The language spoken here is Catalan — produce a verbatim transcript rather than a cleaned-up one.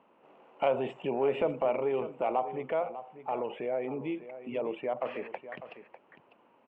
Es distribueixen per rius de l'Àfrica, a l'Oceà Índic i a l'Oceà Pacífic.